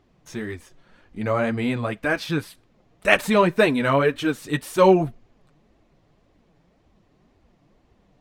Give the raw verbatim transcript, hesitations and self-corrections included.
series. You know what I mean? Like, that's just, that's the only thing, you know? It just, it's so